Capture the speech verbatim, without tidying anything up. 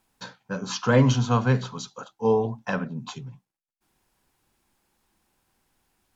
that the strangeness of it was at all evident to me.